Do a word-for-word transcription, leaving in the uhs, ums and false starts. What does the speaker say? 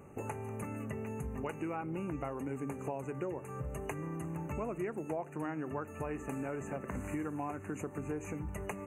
What do I mean by removing the closet door? Well, have you ever walked around your workplace and noticed how the computer monitors are positioned?